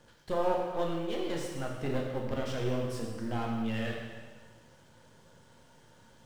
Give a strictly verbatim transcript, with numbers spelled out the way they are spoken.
to on nie jest na tyle obrażający dla mnie,